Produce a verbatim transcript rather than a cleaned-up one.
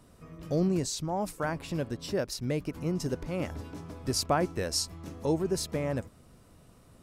Only a small fraction of the chips make it into the pan. Despite this, over the span of